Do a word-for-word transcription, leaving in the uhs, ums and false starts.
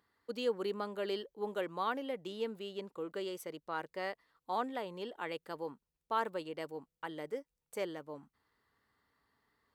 புதிய உரிமங்களில் உங்கள் மாநில டிஎம்வி-யின் கொள்கையை சரிபார்க்க ஆன்லைனில் அழைக்கவும், பார்வையிடவும் அல்லது செல்லவும்.